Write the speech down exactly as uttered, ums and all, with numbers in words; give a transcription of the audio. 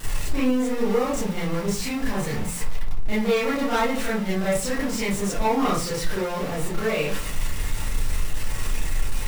things in the world to him were his two cousins, and they were divided from him by circumstances almost as cruel as the grave.